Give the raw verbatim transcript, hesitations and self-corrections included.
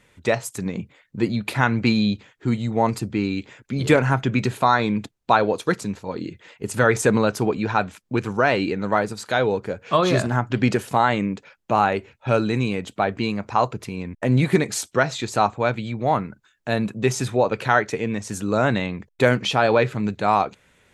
destiny, that you can be who you want to be, but you yeah. don't have to be defined by what's written for you. It's very similar to what you had with Rey in The Rise of Skywalker. Oh, she yeah. doesn't have to be defined by her lineage, by being a Palpatine, and you can express yourself however you want. And this is what the character in this is learning. Don't shy away from the dark.